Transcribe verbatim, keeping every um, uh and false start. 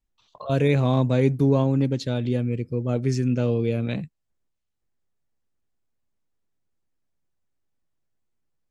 अरे हाँ भाई, दुआओं ने बचा लिया मेरे को, भाभी जिंदा हो गया मैं।